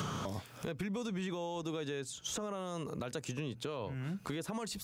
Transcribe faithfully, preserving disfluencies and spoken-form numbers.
빌보드 뮤직 어워드가 이제 수상을 하는 날짜 기준이 있죠. 음. 그게 삼월 십사